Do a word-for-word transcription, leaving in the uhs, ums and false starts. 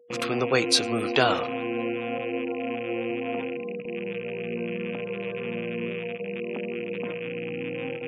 when the weights have moved down.